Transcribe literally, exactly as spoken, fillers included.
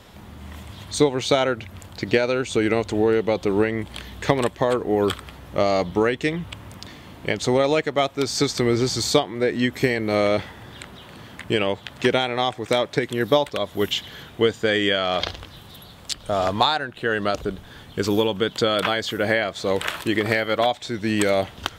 silver soldered together, so you don't have to worry about the ring coming apart or uh, breaking. And so what I like about this system is this is something that you can uh, you know, get on and off without taking your belt off, which with a uh, uh, modern carry method is a little bit uh, nicer to have. So you can have it off to the uh,